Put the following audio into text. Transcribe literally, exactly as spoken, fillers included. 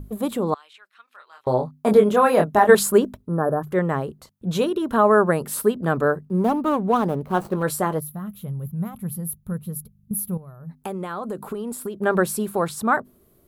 Visualize your comfort level and enjoy a better sleep night after night. J D Power ranks Sleep Number number one in customer satisfaction with mattresses purchased in store. And now the Queen Sleep Number C four Smart